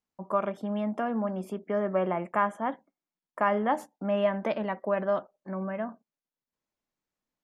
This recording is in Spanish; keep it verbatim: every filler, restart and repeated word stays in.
corregimiento del municipio de Belalcázar, Caldas, mediante el acuerdo número